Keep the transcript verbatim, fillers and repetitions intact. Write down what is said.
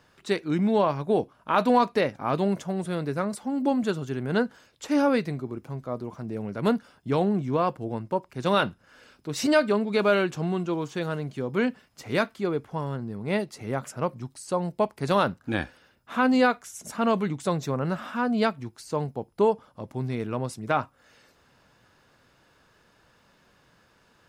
의무화하고 아동학대, 아동청소년 대상 성범죄 저지르면은 최하위 등급으로 평가하도록 한 내용을 담은 영유아보건법 개정안, 또 신약 연구개발을 전문적으로 수행하는 기업을 제약기업에 포함하는 내용의 제약산업 육성법 개정안, 네. 한의학 산업을 육성 지원하는 한의학 육성법도 본회의를 넘었습니다.